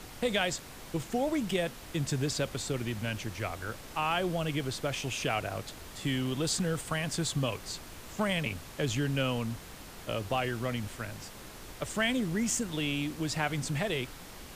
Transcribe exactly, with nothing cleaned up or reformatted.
Hey guys, before we get into this episode of The Adventure Jogger, I want to give a special shout out to listener Francis Motes, Franny, as you're known uh, by your running friends. Uh, Franny recently was having some headache